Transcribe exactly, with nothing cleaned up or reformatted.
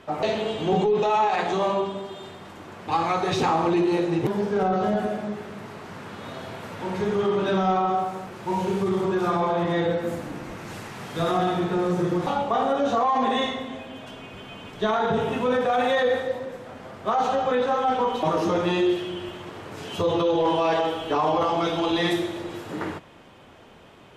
মুকুলদা একজন বাংলাদেশ আওয়ামী লীগের বংশীপুর উপজেলা বংশীপুর উপজেলা আওয়ামী লীগের বাংলাদেশ আওয়ামী লীগ যার ভিত্তি বলে দাঁড়িয়ে রাষ্ট্র পরিচালনা করছে সৈনিক সদ্য বড় ভাই জাওহর আহমেদ মল্লিক